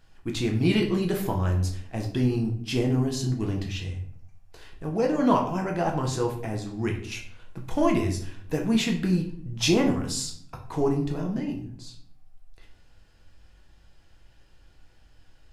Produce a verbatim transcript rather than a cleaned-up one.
which he immediately defines as being generous and willing to share. Now, whether or not I regard myself as rich, the point is that we should be generous according to our means.